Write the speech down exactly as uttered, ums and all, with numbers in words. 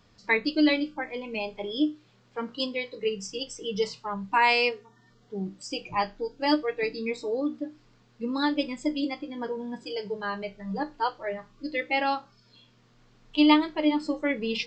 particularly for elementary, from kinder to grade six, ages from five to six at to twelve or thirteen years old. Yung mga ganyan, sabihin natin na marunong na sila gumamit ng laptop or ng computer, pero kailangan pa rin ng supervision